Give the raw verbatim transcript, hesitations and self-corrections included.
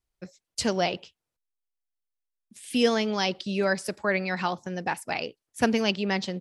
to like feeling like you're supporting your health in the best way. Something like you mentioned,